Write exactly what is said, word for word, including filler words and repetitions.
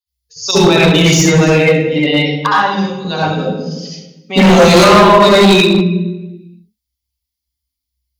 súper inicio, tiene años jugando. Mientras yo voy